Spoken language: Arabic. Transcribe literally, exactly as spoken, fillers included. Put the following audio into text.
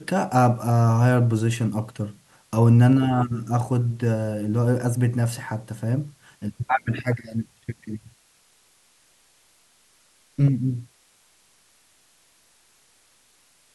ابقى هاير بوزيشن اكتر، او ان انا اخد آه، اللي هو اثبت نفسي حتى، فاهم؟ اللي هو اعمل حاجه يعني بالشكل ده. م- م.